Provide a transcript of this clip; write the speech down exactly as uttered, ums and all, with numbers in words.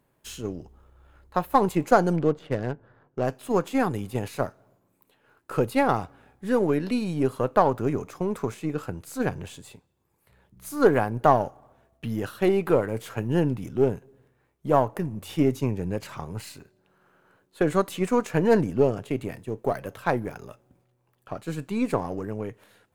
事物，他放弃赚那么多钱来做这样的一件事儿。可见啊，认为利益和道德有冲突是一个很自然的事情，自然到比黑格尔的承认理论要更贴近人的常识。所以说提出承认理论啊，这点就拐得太远了。好，这是第一种啊，我认为